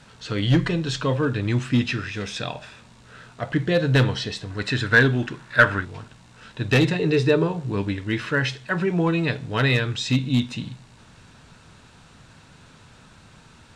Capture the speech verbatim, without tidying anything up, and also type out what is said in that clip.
so you can discover the new features yourself. I prepared a demo system which is available to everyone. The data in this demo will be refreshed every morning at one A M C E T.